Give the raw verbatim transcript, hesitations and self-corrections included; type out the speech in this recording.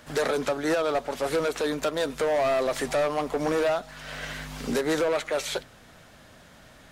de rentabilidad de la aportación de este ayuntamiento a la citada mancomunidad debido a las